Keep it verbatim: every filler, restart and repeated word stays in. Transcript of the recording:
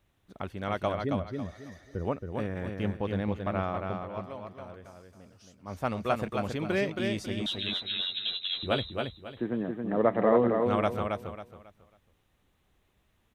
al final acaba siendo. Pero bueno, pero bueno eh, tiempo tenemos para comprobarlo cada vez menos. Manzano, un placer como siempre y seguimos. Y vale, y vale, y vale. Sí, señor. Un abrazo, Raúl. Un abrazo, un abrazo.